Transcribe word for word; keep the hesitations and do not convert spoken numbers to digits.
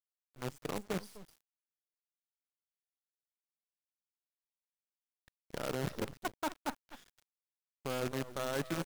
nas calças. Caramba. Fazem parte do